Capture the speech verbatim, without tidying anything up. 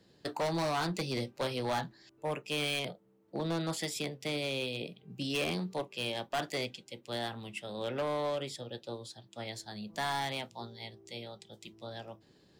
cómodo antes y después igual, porque uno no se siente bien, porque aparte de que te puede dar mucho dolor y sobre todo usar toalla sanitaria, ponerte otro tipo de ropa